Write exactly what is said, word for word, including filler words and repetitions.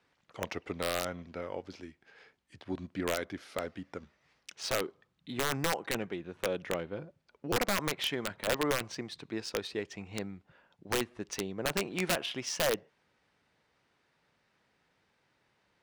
entrepreneur, and uh, obviously it wouldn't be right if I beat them. So you're not going to be the third driver. What about Mick Schumacher? Everyone seems to be associating him with the team, and I think you've actually said